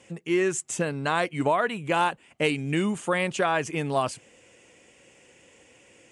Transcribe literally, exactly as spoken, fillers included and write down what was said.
is tonight. You've already got a new franchise in Las Vegas.